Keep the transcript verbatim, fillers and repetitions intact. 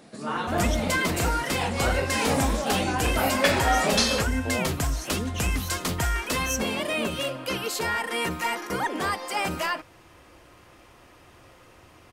इशारे पे तू नाचेगा।